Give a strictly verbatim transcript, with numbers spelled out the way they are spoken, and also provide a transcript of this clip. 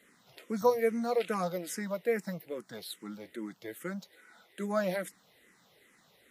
We'll go get another dog and see what they think about this. Will they do it different? Do I have